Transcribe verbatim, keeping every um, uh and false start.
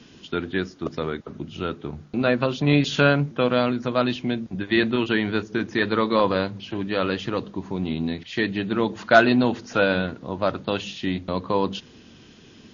czterdziestu całego budżetu. Najważniejsze to realizowaliśmy dwie duże inwestycje drogowe przy udziale środków unijnych. Sieć dróg w Kalinówce o wartości około